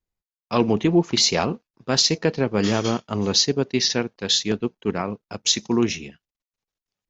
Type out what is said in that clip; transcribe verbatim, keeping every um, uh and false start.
El motiu oficial va ser que treballava en la seva dissertació doctoral a psicologia.